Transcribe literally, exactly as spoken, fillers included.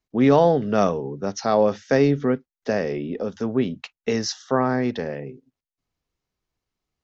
We all know that our favorite day of the week is Friday.